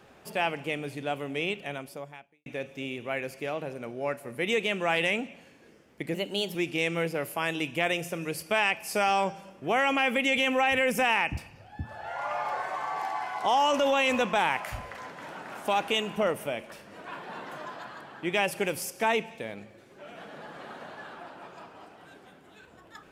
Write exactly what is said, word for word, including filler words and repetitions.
Most avid gamers you'll ever meet, and I'm so happy that the Writers Guild has an award for video game writing, because it means we gamers are finally getting some respect. So, where are my video game writers at? All the way in the back. Fucking perfect. You guys could have Skyped in.